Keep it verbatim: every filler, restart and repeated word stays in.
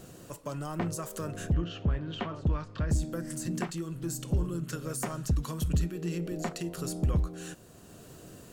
auf Bananensaft, dann lutsch meinen Schwanz. Du hast dreißig Battles hinter dir und bist uninteressant. Du kommst mit Hibbidi Hibbidi Tetris Block.